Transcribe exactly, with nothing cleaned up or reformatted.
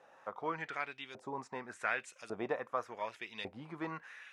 Kohlenhydrate, die wir zu uns nehmen, ist Salz, also weder etwas, woraus wir Energie gewinnen,